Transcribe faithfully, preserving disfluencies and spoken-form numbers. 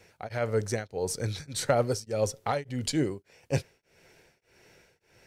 I have examples. And then Travis yells, I do too. And